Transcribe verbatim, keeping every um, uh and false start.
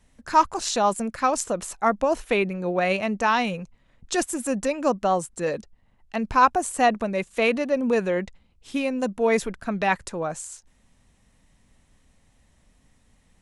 Cockleshells and cowslips are both fading away and dying, just as the dinglebells did, and Papa said when they faded and withered, he and the boys would come back to us.